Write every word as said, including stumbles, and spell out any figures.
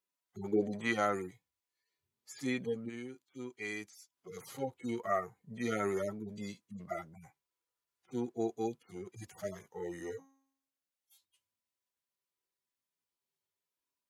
I'm going to G R A. C W two eight four Q R. G R A Agodi Ibadan. two zero zero two eight five Oyo.